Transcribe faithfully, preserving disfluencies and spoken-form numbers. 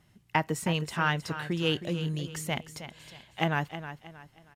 at the same time to create a unique scent. And I, and I, and I, and I